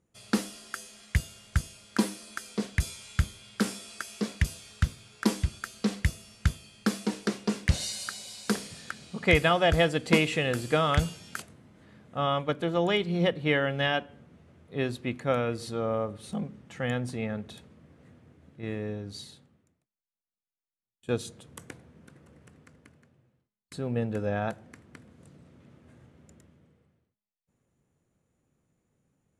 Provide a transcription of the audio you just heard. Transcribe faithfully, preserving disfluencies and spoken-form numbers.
Okay, now that hesitation is gone, um, but there's a late hit here, and that is because uh, some transient is just zoom into that.